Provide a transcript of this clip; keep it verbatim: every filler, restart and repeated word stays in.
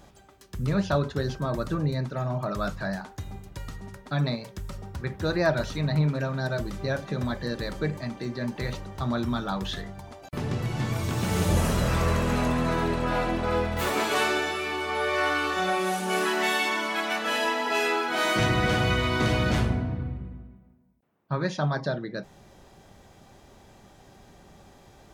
New south વેલ્સમાં વધુ નિયંત્રણો હળવા થયા અને વિક્ટોરિયા રસી નહીં મેળવનારા વિદ્યાર્થીઓ માટે રેપિડ એન્ટીજન ટેસ્ટ અમલમાં લાવશે. હવે સમાચાર વિગત.